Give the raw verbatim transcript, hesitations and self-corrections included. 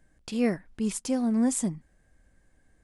Dear, be still and listen.